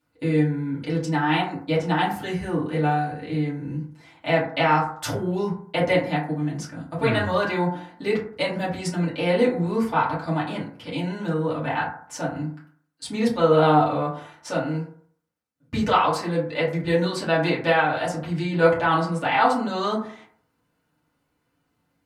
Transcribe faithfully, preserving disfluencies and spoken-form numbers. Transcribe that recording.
øhm, eller din egen, ja, din egen frihed, eller øhm, er, er truet af den her gruppe mennesker. Og på mm. en eller anden måde er det jo lidt endt med at blive sådan, at alle udefra, der kommer ind, kan ende med at være sådan smittespredere og sådan bidrage til, at vi bliver nødt til at være, være, altså blive ved i lockdown og sådan noget. Så der er jo sådan noget